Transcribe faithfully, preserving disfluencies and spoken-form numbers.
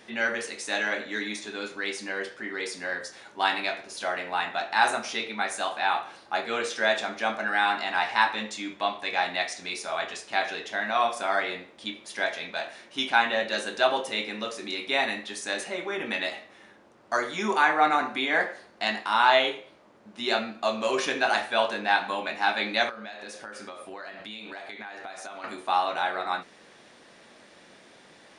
nervous, et cetera, you're used to those race nerves, pre-race nerves lining up at the starting line. But as I'm shaking myself out, I go to stretch, I'm jumping around, and I happen to bump the guy next to me, so I just casually turn, oh, sorry, and keep stretching. But he kind of does a double take and looks at me again and just says, hey, wait a minute, are you I Run on Beer? And I, the um, emotion that I felt in that moment, having never met this person before and being recognized by someone who followed I Run on